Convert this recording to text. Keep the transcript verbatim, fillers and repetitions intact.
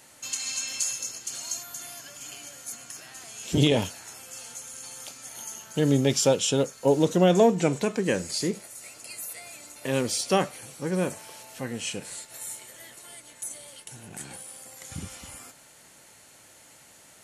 Yeah. Hear me mix that shit up. Oh, look at my load jumped up again. See? And it was stuck. Look at that fucking shit.